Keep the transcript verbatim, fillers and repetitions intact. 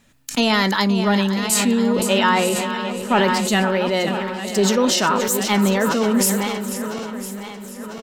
And I'm and running two A I product generated digital shops, and they are doing